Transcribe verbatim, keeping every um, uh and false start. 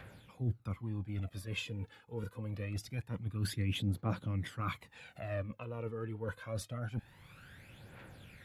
hope that we will be in a position over the coming days to get that negotiations back on track. Um, a lot of early work has started.